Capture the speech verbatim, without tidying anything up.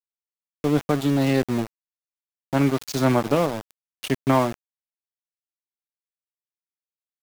To wychodzi na jedno. Pan go chce zamordować. Krzyknąłem.